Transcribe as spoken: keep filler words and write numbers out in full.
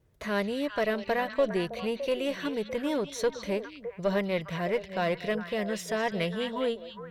स्थानीय परंपरा को देखने के लिए हम इतने उत्सुक थे, वह निर्धारित कार्यक्रम के अनुसार नहीं हुई।